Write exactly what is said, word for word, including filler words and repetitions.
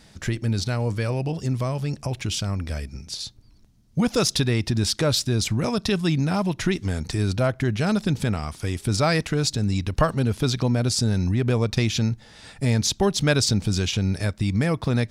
Treatment is now available involving ultrasound guidance. With us today to discuss this relatively novel treatment is Doctor Jonathan Finoff, a physiatrist in the Department of Physical Medicine and Rehabilitation and sports medicine physician at the Mayo Clinic